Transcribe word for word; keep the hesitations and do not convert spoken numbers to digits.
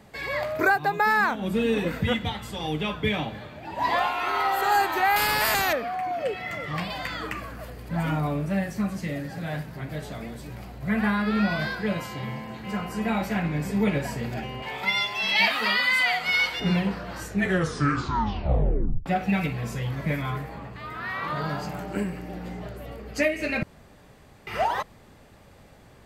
Pratama， 我是 B-box 手，我叫 Bill。圣杰。好，那我们在唱之前，先来玩个小游戏。我看大家都那么热情，我想知道一下你们是为了谁来？我问说，你们那个谁？只要听到你们的声音 ，OK 吗？我问一下 ，Jason 的。